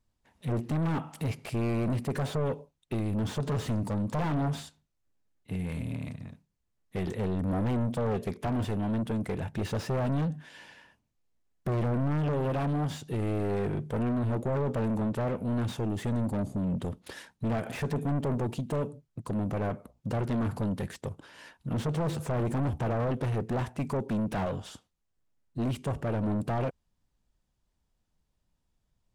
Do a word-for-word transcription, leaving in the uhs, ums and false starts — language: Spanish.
El tema es que en este caso eh, nosotros encontramos eh, el, el momento, detectamos el momento en que las piezas se dañan, pero no logramos eh, ponernos de acuerdo para encontrar una solución en conjunto. Mira, yo te cuento un poquito como para darte más contexto. Nosotros fabricamos paragolpes de plástico pintados, listos para montar